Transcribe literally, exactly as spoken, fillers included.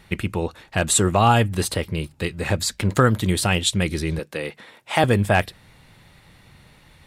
People have survived this technique. They, they have confirmed to New Scientist magazine that they have, in fact,